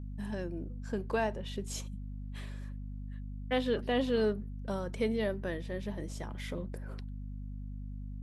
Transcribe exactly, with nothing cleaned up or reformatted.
很很怪的事情。但是但是呃，天津人本身是很享受的。